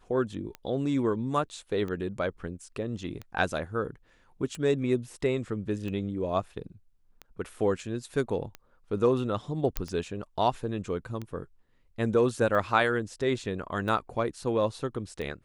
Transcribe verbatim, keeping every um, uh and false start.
towards you, only you were much favored by Prince Genji, as I heard, which made me abstain from visiting you often. But fortune is fickle, for those in a humble position often enjoy comfort, and those that are higher in station are not quite so well circumstanced.